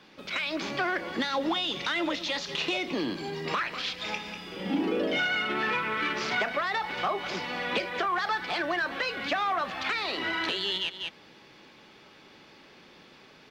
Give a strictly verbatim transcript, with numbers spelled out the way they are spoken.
Tankster? Now wait, I was just kidding. March. Step right up, folks. Hit the rabbit and win a big jar of Tang.